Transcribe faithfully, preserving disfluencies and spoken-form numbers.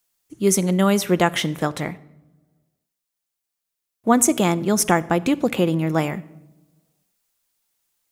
using a noise reduction filter. Once again, you'll start by duplicating your layer.